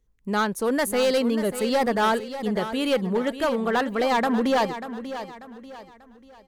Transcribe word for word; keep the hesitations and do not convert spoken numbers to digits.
நான் சொன்ன செயலை நீங்கள் செய்யாததால் இந்த பீரியட் முழுக்க உங்களால் விளையாட முடியாது.